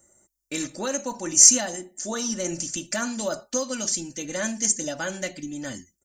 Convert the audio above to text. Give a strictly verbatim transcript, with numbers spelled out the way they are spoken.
El cuerpo policial fue identificando a todos los integrantes de la banda criminal.